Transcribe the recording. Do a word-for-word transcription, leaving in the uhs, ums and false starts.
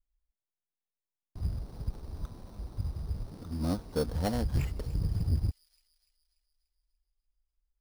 Must have had